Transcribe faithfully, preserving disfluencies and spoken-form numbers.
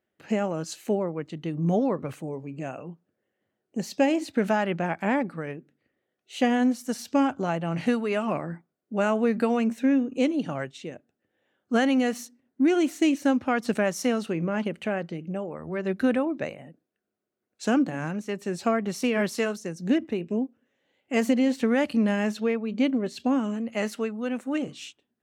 propel us forward to do more before we go, the space provided by our group shines the spotlight on who we are while we're going through any hardship, letting us really see some parts of ourselves we might have tried to ignore, whether good or bad. Sometimes it's as hard to see ourselves as good people as it is to recognize where we didn't respond as we would have wished.